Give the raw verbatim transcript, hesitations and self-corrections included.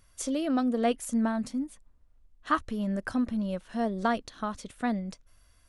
Tilly among the lakes and mountains, happy in the company of her light-hearted friend,